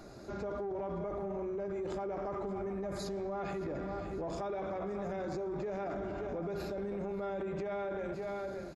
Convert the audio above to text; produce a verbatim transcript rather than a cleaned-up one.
اتقوا ربكم الذي خلقكم من نفس واحدة وخلق منها زوجها وبث منهما رجالا